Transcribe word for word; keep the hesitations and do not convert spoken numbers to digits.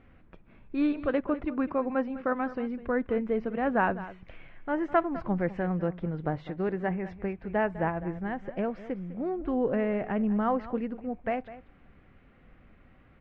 e em poder contribuir com algumas informações importantes aí sobre as aves. Nós estávamos conversando aqui nos bastidores a respeito das aves, né? É o segundo é, animal escolhido como pet